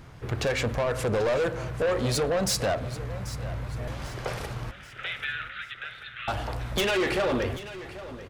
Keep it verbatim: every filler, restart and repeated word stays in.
protection product for the leather, or use a one-step. You know you're killing me. You know you're killing me.